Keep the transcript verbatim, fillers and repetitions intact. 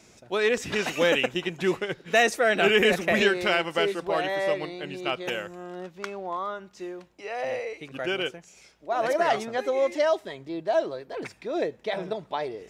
Well, it is his wedding. He can do it. That's fair enough. It is okay. weird to have a bachelor party wedding. for someone and he's not there. If you want to. Yay. He you did it. Wow, That's look at that. Awesome. You got the little tail thing, dude. That, look, that is good. Gavin, don't bite it.